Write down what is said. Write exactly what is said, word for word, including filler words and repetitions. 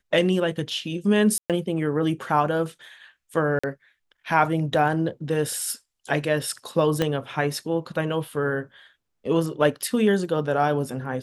any like achievements, anything you're really proud of for having done this, I guess, closing of high school? Because I know for it was like two years ago that I was in high